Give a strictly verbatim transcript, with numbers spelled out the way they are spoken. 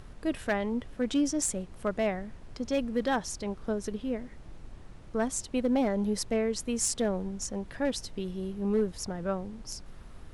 Good friend, for Jesus' sake forbear to dig the dust and close it here. Blessed be the man who spares these stones, and cursed be he who moves my bones.